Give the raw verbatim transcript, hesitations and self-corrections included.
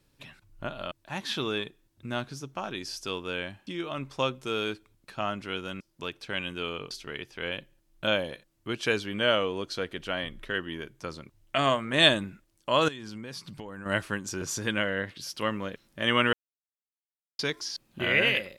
Uh-oh. Actually, no, because the body's still there. If you unplug the Kandra, then, like, turn into a Wraith, right? Alright. Which, as we know, looks like a giant Kirby that doesn't. Oh, man. All these Mistborn references in our Stormlight. Anyone ready? Six? Yeah. Right.